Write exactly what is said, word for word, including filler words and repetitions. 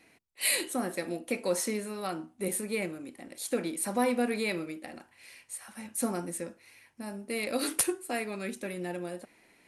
そうなんですよ。もう結構シーズンワンデスゲームみたいな。一人サバイバルゲームみたいな。サバイ、そうなんですよ。なんで、本当最後の一人になるまで